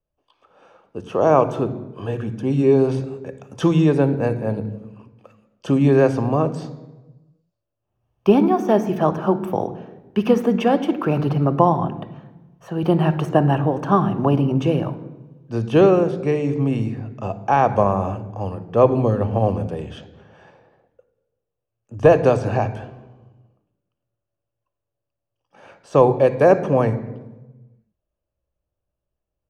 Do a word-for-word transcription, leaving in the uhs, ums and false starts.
The trial took maybe three years, two years and, and, and two years and some months. Daniel says he felt hopeful because the judge had granted him a bond, so he didn't have to spend that whole time waiting in jail. The judge gave me an I bond on a double murder home invasion. That doesn't happen. So at that point,